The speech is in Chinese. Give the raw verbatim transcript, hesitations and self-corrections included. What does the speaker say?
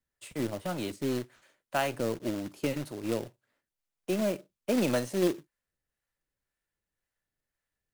去，好像也是待个五天左右。因为，哎，你们是